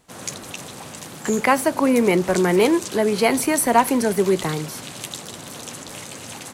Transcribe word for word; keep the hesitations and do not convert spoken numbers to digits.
En cas d'acolliment permanent, la vigència serà fins als divuit anys.